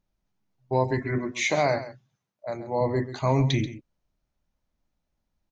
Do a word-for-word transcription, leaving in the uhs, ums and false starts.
Warwick Rivershire and Warwick County.